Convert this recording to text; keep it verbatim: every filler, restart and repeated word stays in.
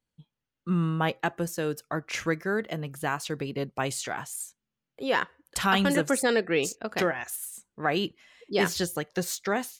my episodes are triggered and exacerbated by stress. Yeah. Times one hundred percent of agree. Okay. Stress, right? Yeah. It's just like the stress